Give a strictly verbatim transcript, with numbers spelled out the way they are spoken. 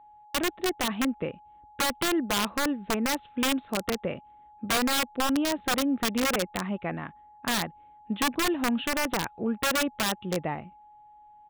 ᱵᱷᱟᱨᱚᱛ ᱨᱮ ᱛᱟᱦᱮᱱᱛᱮ ᱯᱮᱴᱮᱞ ᱵᱟᱦᱚᱞ ᱵᱷᱮᱱᱟᱥ ᱯᱷᱤᱞᱢᱥ ᱦᱚᱛᱮᱛᱮ ᱵᱮᱱᱟᱣ ᱯᱩᱱᱭᱟ ᱥᱮᱨᱮᱧ ᱵᱷᱤᱰᱤᱭᱳ ᱨᱮ ᱛᱟᱦᱮᱸ ᱠᱟᱱᱟ ᱟᱨ ᱡᱩᱜᱚᱞ ᱦᱚᱝᱥᱚᱨᱟᱡᱽ ᱟᱜ ᱩᱞᱴᱟᱹᱨᱮᱭ ᱯᱟᱴ ᱞᱮᱫᱟᱭ ᱾